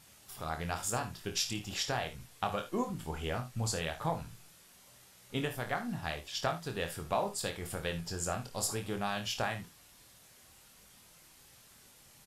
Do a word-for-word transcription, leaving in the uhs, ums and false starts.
Frage nach Sand wird stetig steigen, aber irgendwoher muss er ja kommen. In der Vergangenheit stammte der für Bauzwecke verwendete Sand aus regionalen Stein